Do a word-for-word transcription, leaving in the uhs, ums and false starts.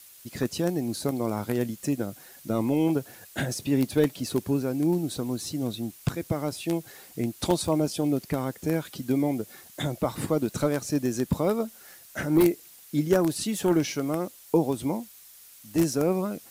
chrétienne et nous sommes dans la réalité d'un, d'un monde spirituel qui s'oppose à nous. Nous sommes aussi dans une préparation et une transformation de notre caractère qui demande parfois de traverser des épreuves. Mais il y a aussi sur le chemin, heureusement, des œuvres